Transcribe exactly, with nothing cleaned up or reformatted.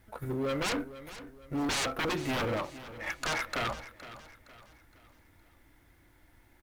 كذوما ما قبل ديالنا حقا حقا